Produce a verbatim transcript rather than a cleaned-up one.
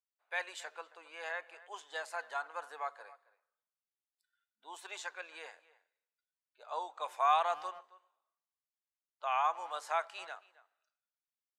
پہلی شکل تو یہ ہے کہ اس جیسا جانور ذبح کریں، دوسری شکل یہ ہے کہ او کفارۃ طعام مساکین،